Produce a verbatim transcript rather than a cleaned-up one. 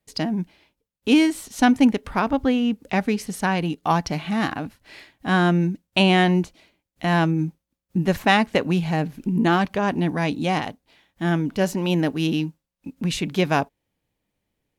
system is something that probably every society ought to have. Um, and um, the fact that we have not gotten it right yet um, doesn't mean that we we should give up.